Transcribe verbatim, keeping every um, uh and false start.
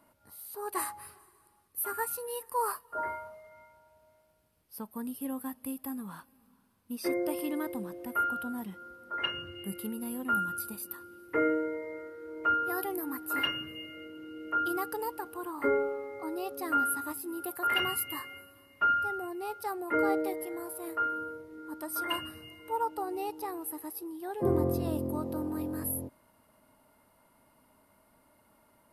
そうだ、探しに行こう。そこに広がっていたのは、見知った昼間と全く異なる不気味な夜の街でした。夜の街。いなくなったポロをお姉ちゃんは探しに出かけました。でもお姉ちゃんも帰ってきません。私はポロとお姉ちゃんを探しに夜の街へ行こうと思います。